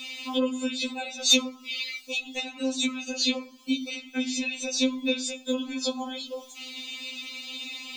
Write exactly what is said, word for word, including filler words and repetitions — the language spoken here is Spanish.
Profesionalización, internacionalización y especialización del sector de socorrismo.